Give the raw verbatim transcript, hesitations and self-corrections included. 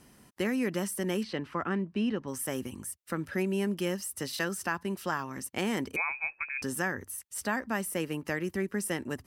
They're your destination for unbeatable savings, from premium gifts to show-stopping flowers and desserts. Start by saving thirty-three percent with